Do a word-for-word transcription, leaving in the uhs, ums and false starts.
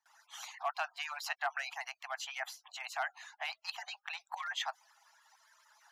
অর্থাৎ যে ওয়েবসাইটটা আমরা এখানে দেখতে পাচ্ছি এফজেএসআর, এখানে ক্লিক করার সাথে